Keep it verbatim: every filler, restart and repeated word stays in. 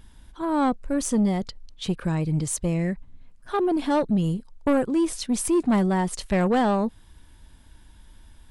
"Ah, Percinet," she cried in despair, "come and help me, or at least receive my last farewell."